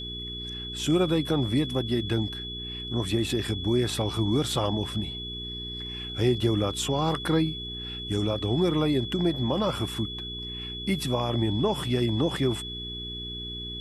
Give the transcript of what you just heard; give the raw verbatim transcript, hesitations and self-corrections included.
sodat hy kan weet wat jy dink en of jy sy gebooie sal gehoorsaam of nie. Hy het jou laat swaar kry, jou laat honger ly en toe met manna gevoed, iets waarmee nog jy nog jou